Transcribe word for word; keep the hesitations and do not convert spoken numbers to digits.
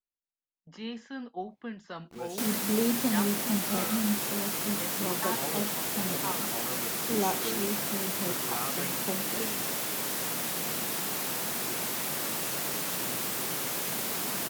Jason opened some old He blatantly compared himself with Robert F. Kennedy, who largely heard her captain quoted.